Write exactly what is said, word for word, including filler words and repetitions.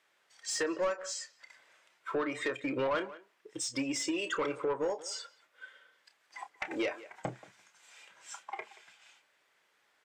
Simplex forty fifty-one. It's D C, twenty-four volts. Yeah.